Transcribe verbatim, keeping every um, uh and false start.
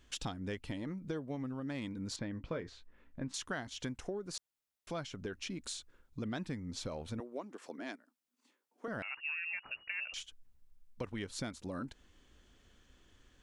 Each time they came, their woman remained in the same place, and scratched and tore the flesh of their cheeks, lamenting themselves in a wonderful manner. Whereas, but we have since learned